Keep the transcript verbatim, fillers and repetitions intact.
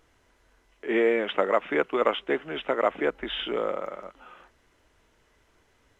ε, στα γραφεία του Ερασιτέχνη, στα γραφεία της, ε,